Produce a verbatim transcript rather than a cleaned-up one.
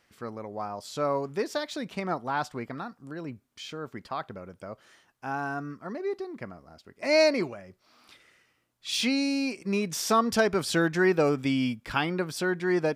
for a little while. So this actually came out last week. I'm not really sure if we talked about it though. Um, or maybe it didn't come out last week. Anyway, she needs some type of surgery, though the kind of surgery that